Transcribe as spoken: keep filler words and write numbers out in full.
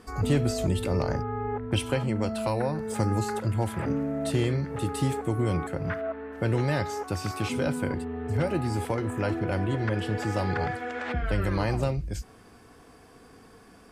Und hier bist du nicht allein. Wir sprechen über Trauer, Verlust und Hoffnung. Themen, die tief berühren können. Wenn du merkst, dass es dir schwerfällt, hör dir diese Folge vielleicht mit einem lieben Menschen zusammen an. Denn gemeinsam ist